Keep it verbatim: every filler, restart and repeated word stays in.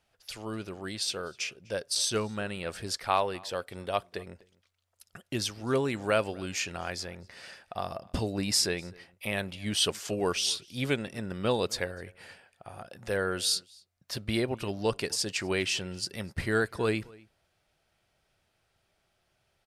through the research that so many of his colleagues are conducting is really revolutionizing uh, policing and use of force, even in the military. Uh, there's to be able to look at situations empirically